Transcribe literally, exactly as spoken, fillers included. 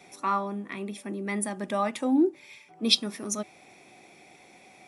Frauen eigentlich von immenser Bedeutung, nicht nur für unsere